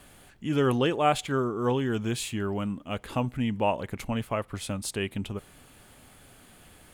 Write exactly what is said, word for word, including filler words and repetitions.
either late last year or earlier this year when a company bought like a twenty-five percent stake into the